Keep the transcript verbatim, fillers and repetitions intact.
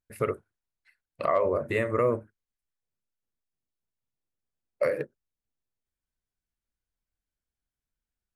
Pero, ah, va bien, bro. A ver,